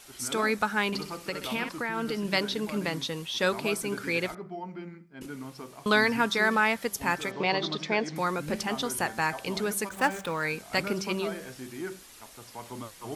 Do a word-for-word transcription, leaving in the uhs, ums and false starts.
Story behind the Campground Invention Convention, showcasing creative. Learn how Jeremiah Fitzpatrick managed to transform a potential setback into a success story that continues.